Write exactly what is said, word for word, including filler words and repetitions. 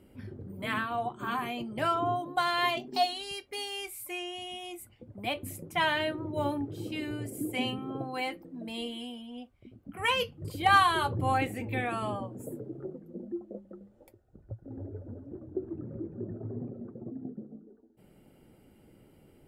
Now I know my A B Cs. Next time won't you sing with me? Great job, boys and girls!